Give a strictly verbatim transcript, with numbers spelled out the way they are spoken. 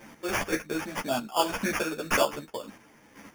loose-leaf businessmen obviously consider themselves employed.